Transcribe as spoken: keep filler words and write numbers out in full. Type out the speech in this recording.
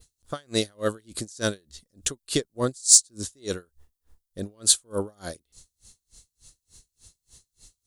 Finally, however, he consented, and took Kit once to the theater, and once for a ride.